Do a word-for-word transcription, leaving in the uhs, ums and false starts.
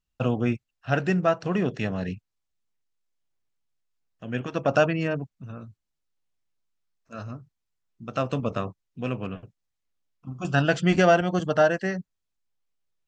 हो गई, हर दिन बात थोड़ी होती है हमारी। और मेरे को तो पता भी नहीं है अब। हाँ। हाँ हाँ। बताओ, तुम बताओ। बोलो बोलो। तुम कुछ धनलक्ष्मी के बारे में कुछ बता रहे थे।